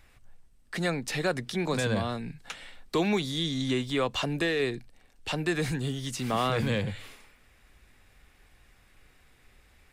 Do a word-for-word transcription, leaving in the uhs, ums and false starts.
그냥 제가 느낀 거지만 네네. 너무 이, 이 얘기와 반대 반대되는 얘기지만 네네.